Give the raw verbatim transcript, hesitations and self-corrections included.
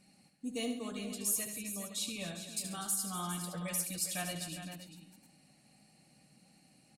He then brought in Giuseppe Morchio to mastermind a rescue strategy.